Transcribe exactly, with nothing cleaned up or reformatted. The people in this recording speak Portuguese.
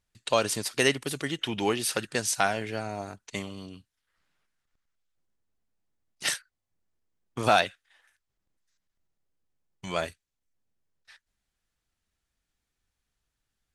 vitória, assim. Só que daí depois eu perdi tudo. Hoje, só de pensar, eu já tem um. Vai, vai.